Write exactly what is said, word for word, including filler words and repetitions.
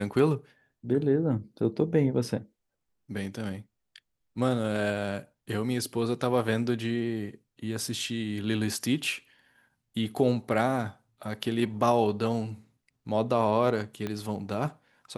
Tranquilo? Beleza, eu tô bem, e você? Bem também. Mano, é, eu e minha esposa tava vendo de ir assistir Lilo e Stitch e comprar aquele baldão mó da hora que eles vão dar. Só